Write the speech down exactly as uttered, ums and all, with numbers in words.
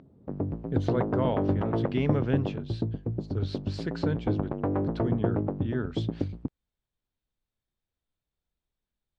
It's like golf, you know, it's a game of inches. There's six inches be between your ears.